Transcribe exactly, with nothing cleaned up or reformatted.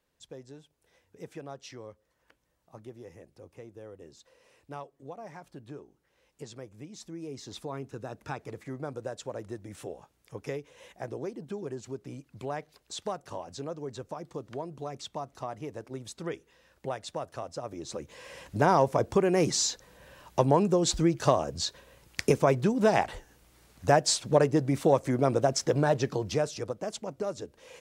Spades is? If you're not sure, I'll give you a hint, okay? There it is. Now, what I have to do is make these three aces fly into that packet. If you remember, that's what I did before, okay? And the way to do it is with the black spot cards. In other words, if I put one black spot card here, that leaves three black spot cards, obviously. Now, if I put an ace among those three cards, if I do that, that's what I did before, if you remember. That's the magical gesture, but that's what does it.